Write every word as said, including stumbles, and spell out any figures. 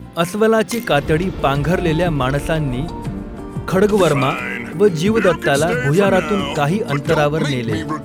अस्वलाची कातडी पांघरलेल्या माणसांनी खड्गवर्मा व जीवदत्ताला भुयारातून काही अंतरावर नेले.